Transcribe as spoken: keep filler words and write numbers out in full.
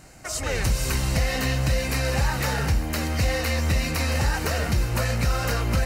Anything could happen. Anything could happen. We're gonna break.